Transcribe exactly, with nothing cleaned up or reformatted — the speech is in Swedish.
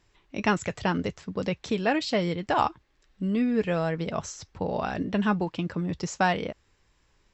är ganska trendigt för både killar och tjejer idag. Nu rör vi oss på, den här boken kom ut i Sverige